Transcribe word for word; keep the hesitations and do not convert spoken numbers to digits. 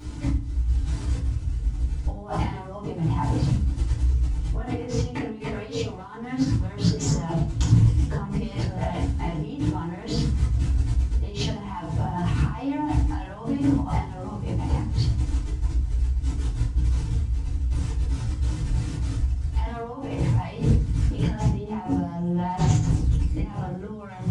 or anaerobic metabolism. What do you think the recreational runners versus uh, compared to the elite runners? They should have a higher aerobic or anaerobic metabolism. Anaerobic, right? Because they have a less, they have a lower